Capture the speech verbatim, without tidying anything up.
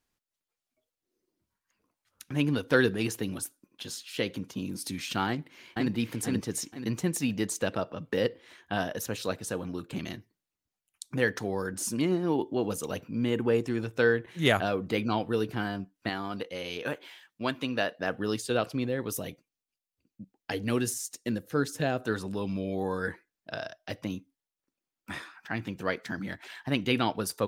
I think in the third, the biggest thing was just Shea continues to shine, and the defensive intensity, intensity did step up a bit, uh, especially, like I said, when Luke came in. There towards, you know, what was it, like midway through the third? Yeah. Uh, Daigneault really kind of found a, one thing that, that really stood out to me there was like, I noticed in the first half, there was a little more, uh, I think, I'm trying to think the right term here. I think Daigneault was